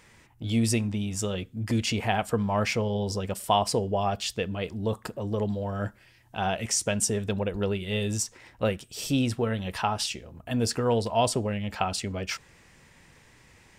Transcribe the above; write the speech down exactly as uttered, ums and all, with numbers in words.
using these like Gucci hat from Marshalls, like a Fossil watch that might look a little more uh, expensive than what it really is. Like, he's wearing a costume, and this girl's also wearing a costume by